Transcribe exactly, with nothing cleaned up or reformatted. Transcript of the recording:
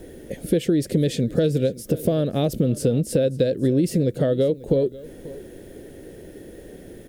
Fisheries Commission President Stefan Asmundsson said that releasing the cargo, quote,